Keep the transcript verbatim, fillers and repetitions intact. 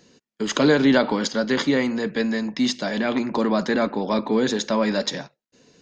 Euskal Herrirako estrategia independentista eraginkor baterako gakoez eztabaidatzea.